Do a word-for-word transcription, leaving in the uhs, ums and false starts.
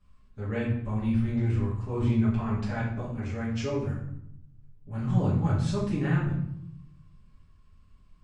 The red, bony fingers were closing upon Tad Butler's right shoulder, when all at once something happened.